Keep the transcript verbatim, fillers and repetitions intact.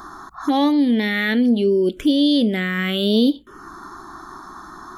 ห้องน้ำอยู่ที่ไหน